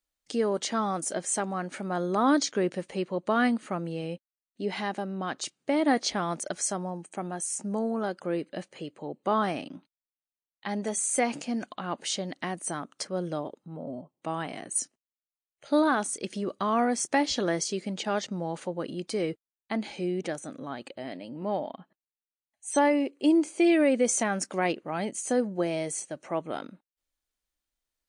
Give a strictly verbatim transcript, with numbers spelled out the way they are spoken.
your chance of someone from a large group of people buying from you, you have a much better chance of someone from a smaller group of people buying. And the second option adds up to a lot more buyers. Plus, if you are a specialist, you can charge more for what you do, and who doesn't like earning more? So, in theory, this sounds great, right? So where's the problem?